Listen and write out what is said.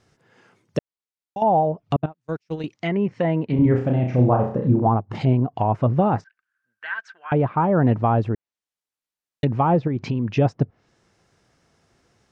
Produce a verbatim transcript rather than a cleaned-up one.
That's all about virtually anything in your financial life that you want to ping off of us. That's why you hire an advisory advisory team just to